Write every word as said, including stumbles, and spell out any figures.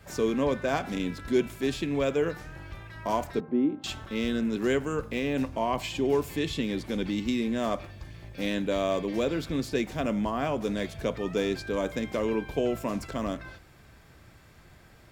So you know what that means. Good fishing weather off the beach and in the river, and offshore fishing is going to be heating up. And uh, the weather's going to stay kind of mild the next couple of days still. I think our little cold front's kind of